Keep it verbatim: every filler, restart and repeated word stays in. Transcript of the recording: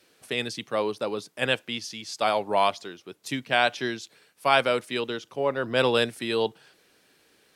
Fantasy Pros that was N F B C style rosters with two catchers, five outfielders, corner, middle infield.